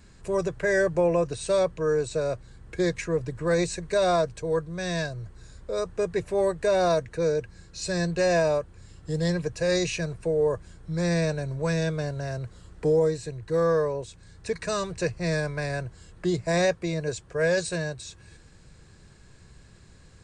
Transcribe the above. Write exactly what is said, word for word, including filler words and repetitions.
For the parable of the supper is a picture of the grace of God toward men. Uh, but before God could send out an invitation for men and women and boys and girls to come to him and be happy in his presence,